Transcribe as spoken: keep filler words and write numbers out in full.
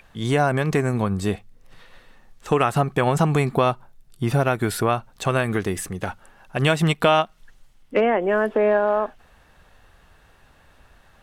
이해하면 되는 건지 서울 아산병원 산부인과 이사라 교수와 전화 연결돼 있습니다. 안녕하십니까? 네, 안녕하세요.